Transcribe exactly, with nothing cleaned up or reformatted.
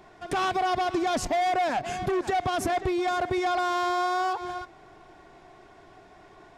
जाबराबादिया शेर दूजे पासे पी आर बी वाला